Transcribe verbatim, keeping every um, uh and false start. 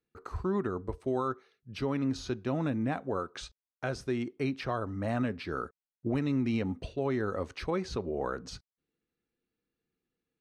recruiter before joining Sedona Networks as the H R manager, winning the Employer of Choice Awards.